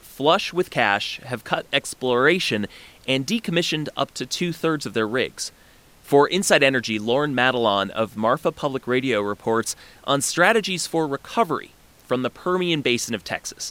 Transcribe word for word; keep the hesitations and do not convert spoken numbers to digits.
flush with cash, have cut exploration and decommissioned up to two-thirds of their rigs. For Inside Energy, Lauren Madelon of Marfa Public Radio reports on strategies for recovery from the Permian Basin of Texas.